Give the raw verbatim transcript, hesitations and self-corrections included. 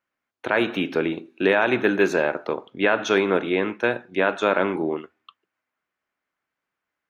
Tra i titoli: "Le ali del deserto", "Viaggio in Oriente", "Viaggio a Rangoon".